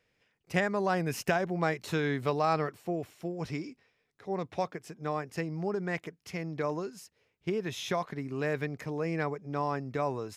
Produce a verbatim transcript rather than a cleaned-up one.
Tamerlane, the stablemate to Villana at four forty. Corner Pockets at nineteen. Muttermac at ten dollars. Here to Shock at eleven. Colino at nine dollars.